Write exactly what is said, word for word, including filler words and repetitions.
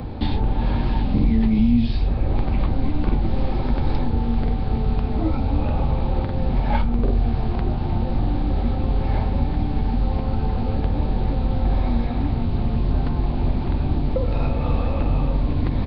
Your knees.